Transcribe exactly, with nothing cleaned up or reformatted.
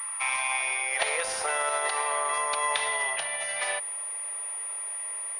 direção.